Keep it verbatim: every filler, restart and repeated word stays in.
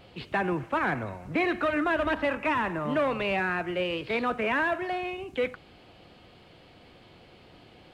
Stanufano. Del colmado más cercano. No me hables. Que no te hable, que...